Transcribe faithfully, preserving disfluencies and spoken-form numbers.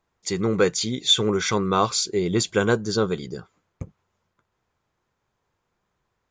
Les localités non bâties sont le Champ de Mars et l'Esplanade des Invalides.